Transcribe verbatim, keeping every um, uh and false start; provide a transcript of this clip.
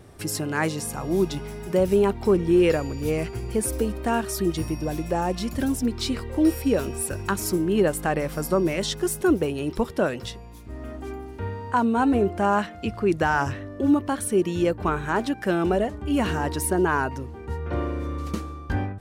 Profissionais de saúde devem acolher a mulher, respeitar sua individualidade e transmitir confiança. Assumir as tarefas domésticas também é importante. Amamentar e cuidar. Uma parceria com a Rádio Câmara e a Rádio Senado.